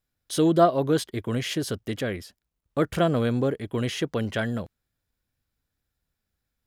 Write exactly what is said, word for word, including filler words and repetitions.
चवदा ऑगस्ट एकुणीसशें सत्तेचाळीस, अठरा नोव्हेंबर एकुणीसशें पंच्याण्णव